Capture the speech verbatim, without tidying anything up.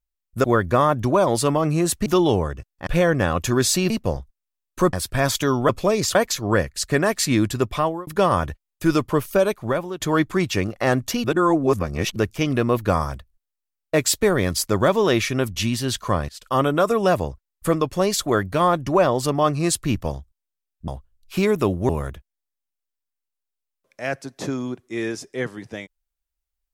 The where God dwells among His people. The Lord, prepare now to receive people. As Pastor Replace Rex Ricks connects you to the power of God through the prophetic revelatory preaching and teaching the kingdom of God. Experience the revelation of Jesus Christ on another level from the place where God dwells among His people. Now, hear the word. Attitude is everything.